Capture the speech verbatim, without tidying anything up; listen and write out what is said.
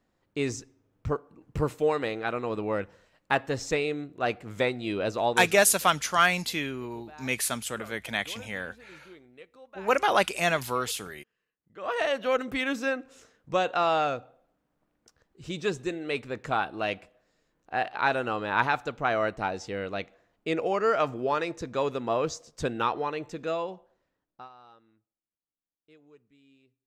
is per- performing, I don't know the word, at the same like venue as all those I guess if I'm trying to make some sort of a connection here, what about like Anniversary? Go ahead, Jordan Peterson. But uh, he just didn't make the cut. Like, I, I don't know, man. I have to prioritize here. Like, in order of wanting to go the most to not wanting to go, um, it would be